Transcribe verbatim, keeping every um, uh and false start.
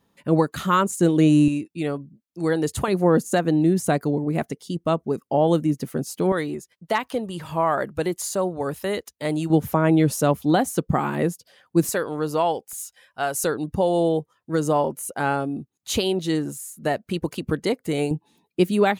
And we're constantly, you know, we're in this twenty-four seven news cycle where we have to keep up with all of these different stories. That can be hard, but it's so worth it. And you will find yourself less surprised with certain results, uh, certain poll results, um, changes that people keep predicting if you actually